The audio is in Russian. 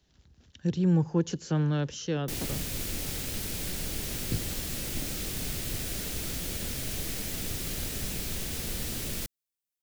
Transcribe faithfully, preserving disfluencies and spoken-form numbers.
Римма хочет со мной общаться.